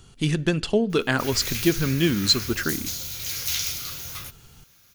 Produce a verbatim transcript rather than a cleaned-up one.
He had been told that Atlas could give him news of the tree.